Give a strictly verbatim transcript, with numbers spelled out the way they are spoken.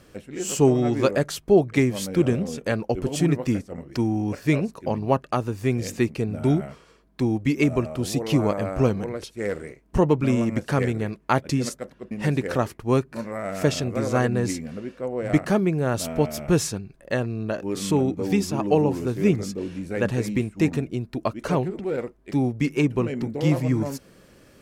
So the expo gave students an opportunity to think on what other things they can do to be able to secure employment. Probably becoming an artist, handicraft work, fashion designers, becoming a sports person. And so these are all of the things that has been taken into account to be able to give youth